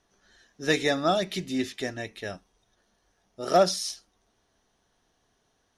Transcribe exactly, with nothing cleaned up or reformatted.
D agama i k-id-yefkan akka, ɣas.